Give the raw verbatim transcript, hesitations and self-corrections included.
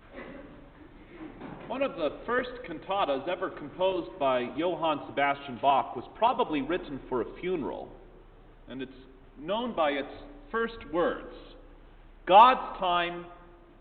One of the first cantatas ever composed by Johann Sebastian Bach was probably written for a funeral, and it's known by its first words, God's time